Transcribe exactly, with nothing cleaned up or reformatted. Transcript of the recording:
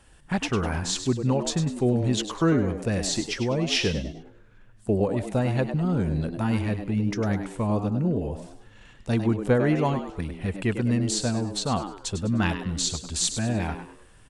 Hatteras would not inform his crew of their situation, for if they had known that they had been dragged farther north, they would very likely have given themselves up to the madness of despair,